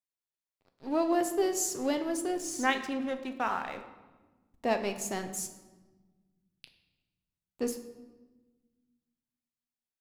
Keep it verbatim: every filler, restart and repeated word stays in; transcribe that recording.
What was this? When was this? nineteen fifty-five. That makes sense. This